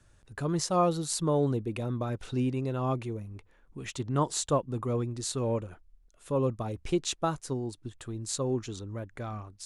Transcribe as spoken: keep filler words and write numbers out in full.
The commissars of Smolny began by pleading and arguing, which did not stop the growing disorder, followed by pitched battles between soldiers and Red Guards.